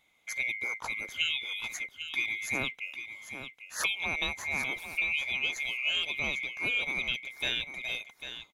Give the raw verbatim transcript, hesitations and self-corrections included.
Someone else is afraid he was worried about the good he made the fan today.